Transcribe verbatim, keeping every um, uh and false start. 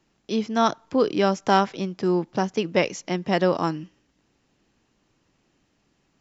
If not, put your stuff into plastic bags and pedal on